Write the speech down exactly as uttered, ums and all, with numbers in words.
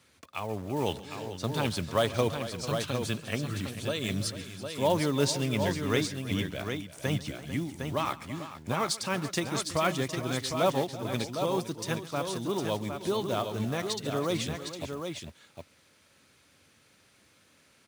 Our world, sometimes in bright hope, sometimes in angry flames. For all your listening and your great feedback, thank you. You rock. Now it's time to take this project to the next level. We're going to close the tent flaps a little while we build out the next iteration.